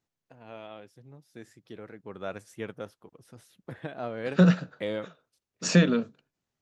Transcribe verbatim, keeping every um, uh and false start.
Ah, a veces no sé si quiero recordar ciertas cosas. A ver, eh, Sí, lo-